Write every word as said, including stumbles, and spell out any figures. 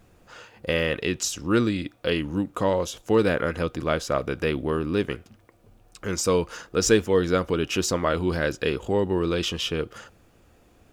And it's really a root cause for that unhealthy lifestyle that they were living. And so let's say, for example, that you're somebody who has a horrible relationship